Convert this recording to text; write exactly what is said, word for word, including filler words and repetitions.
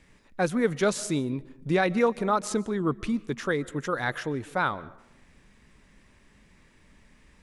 As we have just seen, the ideal cannot simply repeat the traits which are actually found.